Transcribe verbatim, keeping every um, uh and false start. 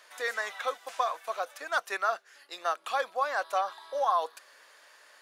Tēnei kaupapa whakatenatena I ngā kaiwaiata o Aotearoa.